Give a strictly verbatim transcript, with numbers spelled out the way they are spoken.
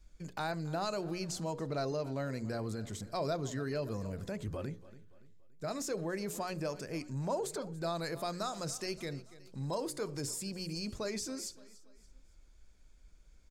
I'm not a weed smoker, but I love learning. That was interesting. Oh, that was Uriel Villanueva. Thank you, buddy. Donna said, where do you find Delta eight? Most of, Donna, if I'm not mistaken, most of the C B D places